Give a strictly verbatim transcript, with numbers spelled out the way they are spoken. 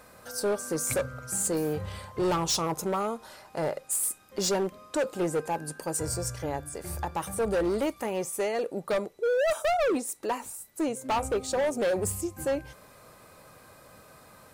C'est ça, c'est l'enchantement. Euh, j'aime toutes les étapes du processus créatif. À partir de l'étincelle où comme wouhou, il se place, il se passe quelque chose, mais aussi, tu sais,